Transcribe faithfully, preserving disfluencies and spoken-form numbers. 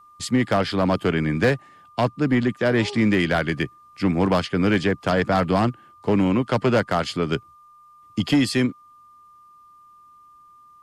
resmi karşılama töreninde atlı birlikler eşliğinde ilerledi. Cumhurbaşkanı Recep Tayyip Erdoğan konuğunu kapıda karşıladı. İki isim